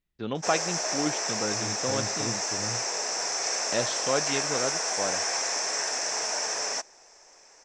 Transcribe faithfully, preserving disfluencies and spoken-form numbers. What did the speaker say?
Eu não pago imposto no Brasil, Não então paga assim, imposto, né? é só dinheiro jogado fora.